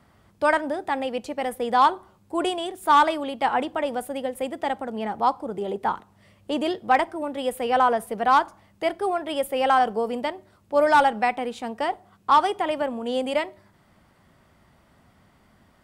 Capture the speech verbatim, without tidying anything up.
தொடர்ந்து தன்னை வெற்றி பெற செய்தால் குடிநீர், சாலை உள்ளிட்ட அடிப்படை வசதிகள் செய்து தரப்படும் என வாக்குறுதி அளித்தார். இதில் வடக்கு ஒன்றிய செயலாளர் சிவராஜ், தெற்கு ஒன்றிய செயலாளர் கோவிந்தன், பொருளாளர் பேட்டரி சங்கர், அவைத் தலைவர் முனியேந்திரன்,